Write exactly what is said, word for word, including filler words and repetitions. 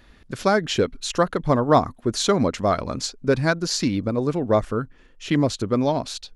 The flagship struck upon a rock with so much violence that had the sea been a little rougher, she must have been lost.